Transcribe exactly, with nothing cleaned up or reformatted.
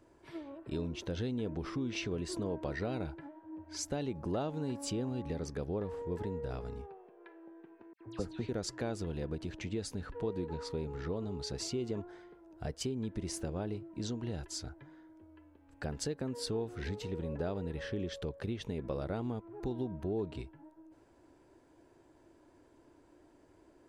и уничтожение бушующего лесного пожара стали главной темой для разговоров во Вриндаване. Пастухи рассказывали об этих чудесных подвигах своим женам и соседям, а те не переставали изумляться. В конце концов, жители Вриндавана решили, что Кришна и Баларама – полубоги.